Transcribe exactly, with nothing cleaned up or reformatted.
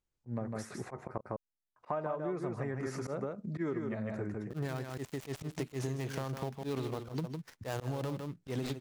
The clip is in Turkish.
Bunlar kısa, ufak ufak kaldı. Hala, Hala alıyoruz ama hayırlısı da, da diyorum yani, yani tabii ki. Ya kesinlikle kesinlikle şu an topluyoruz bakalım. Yani umarım gelecek